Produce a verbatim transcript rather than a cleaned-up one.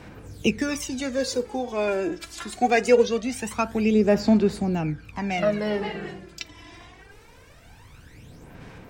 Et que si Dieu veut secours, euh, tout ce qu'on va dire aujourd'hui, ce sera pour l'élévation de son âme. Amen. Amen.